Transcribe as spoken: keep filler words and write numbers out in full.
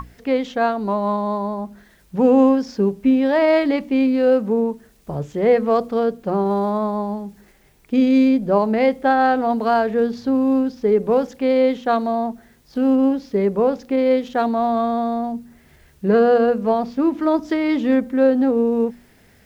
Qu'est charmant, vous soupirez les filles, vous passez votre temps, qui dormait à l'ombrage sous ces bosquets charmants, sous ces bosquets charmants. Le vent soufflant ses jupes nous